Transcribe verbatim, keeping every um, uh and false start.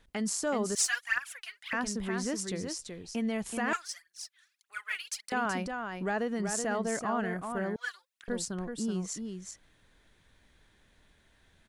And so and the South African passive, passive resistors, resistors, in their thousands, were ready to die, to die rather than rather sell, than their, sell honor their honor for a little personal, personal ease. ease.